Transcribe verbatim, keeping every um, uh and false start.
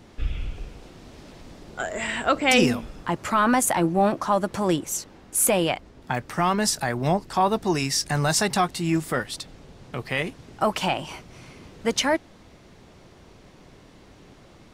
Uh, okay. Deal. I promise I won't call the police. Say it. I promise I won't call the police unless I talk to you first. Okay? Okay. The chart...